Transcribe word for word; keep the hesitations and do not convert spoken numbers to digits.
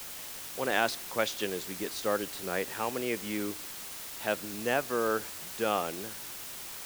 I want to ask a question as we get started tonight. How many of you have never done